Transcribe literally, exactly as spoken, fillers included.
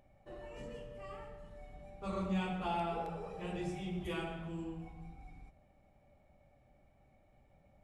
Ternyata gadis impianku